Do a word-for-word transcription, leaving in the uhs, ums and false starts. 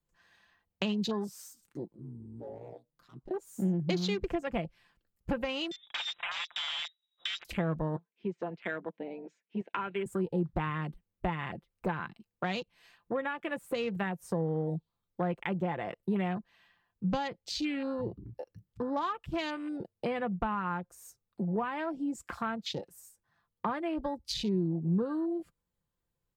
Angel's moral compass mm-hmm. issue, because okay, Pavane, terrible. He's done terrible things. He's obviously a bad, bad guy, right? We're not going to save that soul. Like, I get it, you know, but to lock him in a box while he's conscious, unable to move,